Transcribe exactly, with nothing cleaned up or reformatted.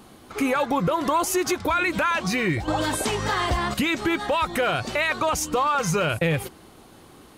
Que algodão doce de qualidade. Que pipoca é gostosa. É